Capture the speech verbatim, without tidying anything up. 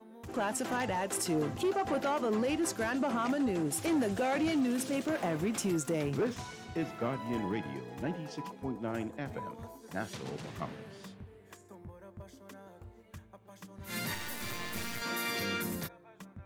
Classified ads too. Keep up with all the latest Grand Bahama news in the Guardian newspaper every Tuesday. This is Guardian Radio, ninety-six point nine F M, Nassau, Bahamas.